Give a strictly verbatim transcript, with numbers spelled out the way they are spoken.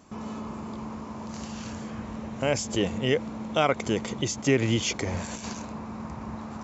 асти и артик истеричка